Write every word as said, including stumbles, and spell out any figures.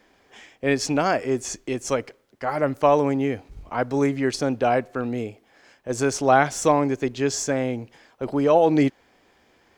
And it's not. It's it's like, God, I'm following you. I believe your son died for me. As this last song that they just sang, like we all need